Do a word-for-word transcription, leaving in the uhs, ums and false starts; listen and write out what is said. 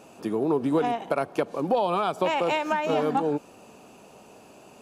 Uno di quelli eh. per acchiappare. Buono, eh, sto eh, per... eh, ma io... eh, buon...